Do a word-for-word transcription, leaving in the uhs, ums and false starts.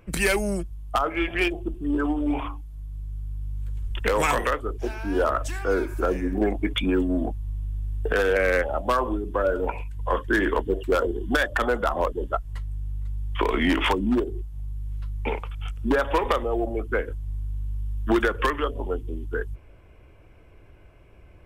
Pierre où? Arrivé Pierre où? Et on comprend ça Pierre. Arrivé Pierre où? Eh, about we buy or say obviously na Canada or that for you for years. The problem I will say with the previous government is that